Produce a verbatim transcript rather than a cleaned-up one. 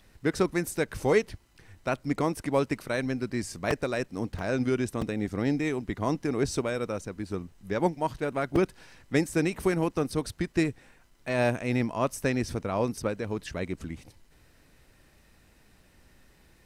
Wie gesagt, wenn es dir gefällt, würde mich ganz gewaltig freuen, wenn du das weiterleiten und teilen würdest an deine Freunde und Bekannte und alles so weiter, dass ein bisschen Werbung gemacht wird, war gut. Wenn es dir nicht gefallen hat, dann sag's bitte äh, einem Arzt deines Vertrauens, weil der hat Schweigepflicht.